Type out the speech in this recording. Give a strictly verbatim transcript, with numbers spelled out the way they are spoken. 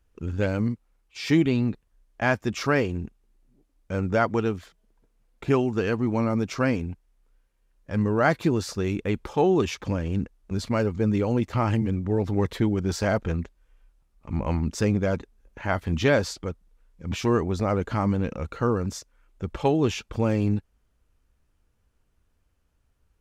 them shooting at the train, and that would have killed everyone on the train. And miraculously, a Polish plane, this might have been the only time in World War Two where this happened. I'm, I'm saying that half in jest, but I'm sure it was not a common occurrence. The Polish plane